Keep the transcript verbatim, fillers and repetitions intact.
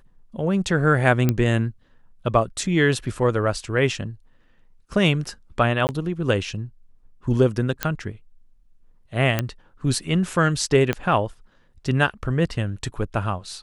owing to her having been, about two years before the Restoration, claimed by an elderly relation who lived in the country, and whose infirm state of health did not permit him to quit the house.